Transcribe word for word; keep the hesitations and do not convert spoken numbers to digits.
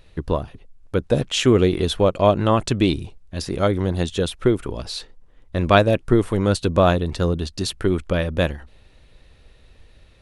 replied. But that surely is what ought not to be, as the argument has just proved to us, and by that proof we must abide until it is disproved by a better.